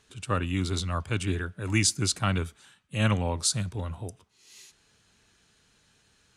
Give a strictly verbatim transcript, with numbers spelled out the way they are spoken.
to try to use as an arpeggiator, at least this kind of analog sample and hold.